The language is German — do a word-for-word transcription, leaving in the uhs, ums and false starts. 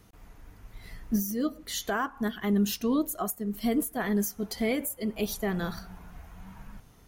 Sürk starb nach einem Sturz aus dem Fenster eines Hotels in Echternach.